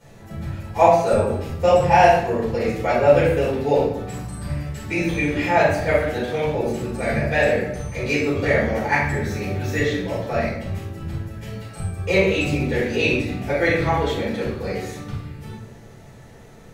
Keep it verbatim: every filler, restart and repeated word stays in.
Also, felt pads were replaced by leather-filled wool. These new pads covered the tone holes of the clarinet better and gave the player more accuracy and precision while playing. In eighteen thirty-eight, a great accomplishment took place.